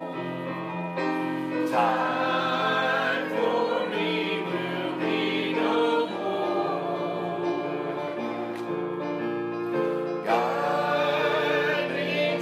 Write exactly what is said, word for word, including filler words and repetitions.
Time for me will be no more. God